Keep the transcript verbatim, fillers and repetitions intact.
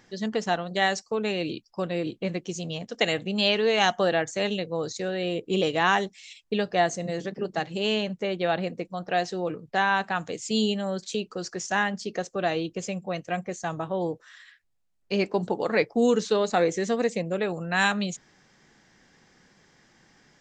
Ellos empezaron ya es con el, con el enriquecimiento, tener dinero y apoderarse del negocio de, ilegal, y lo que hacen es reclutar gente, llevar gente en contra de su voluntad, campesinos, chicos que están, chicas por ahí que se encuentran que están bajo, eh, con pocos recursos, a veces ofreciéndole una misión